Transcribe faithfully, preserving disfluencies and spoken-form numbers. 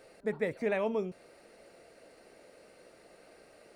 เบ็ดเบ็ดคืออะไรวะมึง